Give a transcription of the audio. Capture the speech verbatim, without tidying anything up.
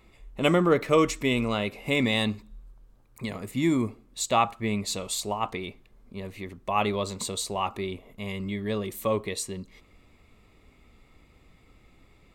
And I remember a coach being like, hey man, you know, if you stopped being so sloppy, you know, if your body wasn't so sloppy and you really focused, then